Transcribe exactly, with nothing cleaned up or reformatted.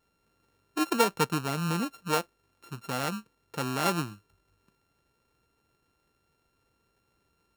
It's about thirty-one minutes walk to Jalan Telawi.